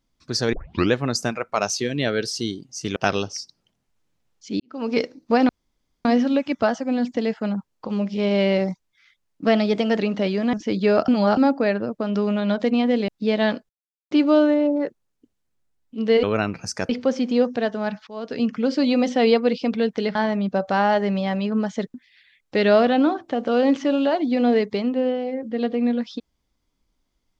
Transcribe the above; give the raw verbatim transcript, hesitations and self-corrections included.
Pues ahorita el teléfono está en reparación y a ver si, si lograrlas. Sí, como que, bueno, eso es lo que pasa con los teléfonos. Como que, bueno, ya tengo treinta y uno, entonces yo no me acuerdo cuando uno no tenía teléfono y eran tipo de, de Logran rescatar. dispositivos para tomar fotos. Incluso yo me sabía, por ejemplo, el teléfono de mi papá, de mis amigos más cercanos, pero ahora no, está todo en el celular y uno depende de, de la tecnología.